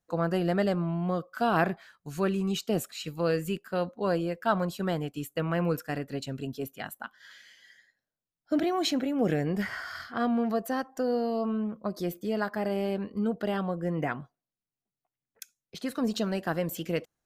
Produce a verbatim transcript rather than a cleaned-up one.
recomandările mele măcar vă liniștesc și vă zic că bă, e cam în humanity, suntem mai mulți care trecem prin chestia asta. În primul și în primul rând am învățat uh, o chestie la care nu prea mă gândeam. Știți cum zicem noi că avem secret